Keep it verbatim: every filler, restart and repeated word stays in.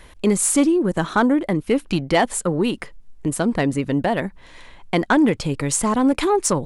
In a city with one hundred fifty deaths a week, and sometimes even better, an undertaker sat on the council.